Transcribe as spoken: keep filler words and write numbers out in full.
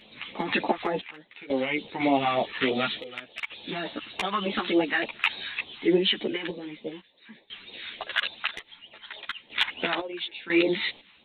Counterclockwise. To the right from all out, to the left, to the left. Yes, probably something like that. You really should put labels on these things. There are all these trees.